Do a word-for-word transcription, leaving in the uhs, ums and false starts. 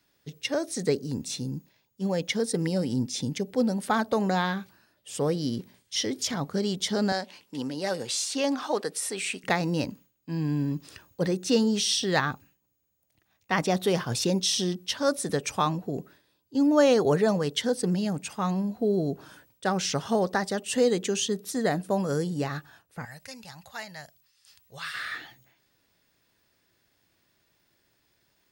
车子的引擎，因为车子没有引擎就不能发动了啊。所以吃巧克力车呢，你们要有先后的次序概念。嗯，我的建议是啊，大家最好先吃车子的窗户，因为我认为车子没有窗户，到时候大家吹的就是自然风而已啊，反而更凉快呢。哇！